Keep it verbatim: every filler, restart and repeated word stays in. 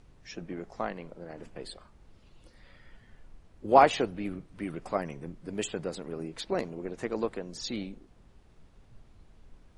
should be reclining on the night of Pesach. Why should we be reclining? The, the Mishnah doesn't really explain. We're going to take a look and see